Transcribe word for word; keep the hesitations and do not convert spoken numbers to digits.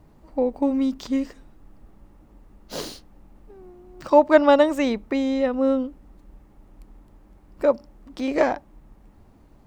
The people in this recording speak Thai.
โคคุมิคิคบกันมาตั้งสี่ปีอะมึงกับกิ๊กอะ